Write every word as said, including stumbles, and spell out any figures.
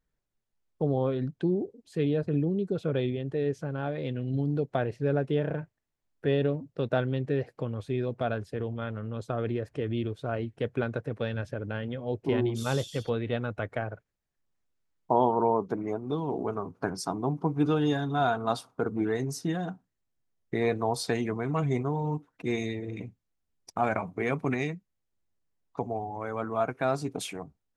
Como el tú serías el único sobreviviente de esa nave en un mundo parecido a la Tierra, pero totalmente desconocido para el ser humano. No sabrías qué virus hay, qué plantas te pueden hacer daño o qué animales te Us- podrían atacar. Oh, bro, teniendo, bueno, pensando un poquito ya en la, en la supervivencia, eh, no sé, yo me imagino que, a ver, voy a poner como evaluar cada situación.